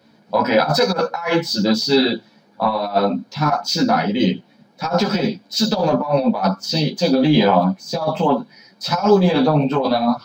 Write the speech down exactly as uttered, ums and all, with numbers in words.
OK 啊，这个 I 指的是呃它是哪一列，它就可以自动的帮我们把这这个列啊是要做插入列的动作呢，